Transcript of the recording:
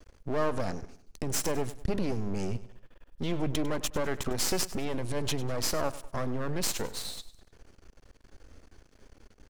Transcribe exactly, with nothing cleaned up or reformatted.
Well then, instead of pitying me, you would do much better to assist me in avenging myself on your mistress."